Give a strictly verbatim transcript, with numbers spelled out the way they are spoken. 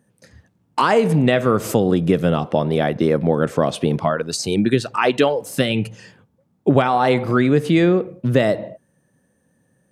I've never fully given up on the idea of Morgan Frost being part of this team because I don't think, while I agree with you that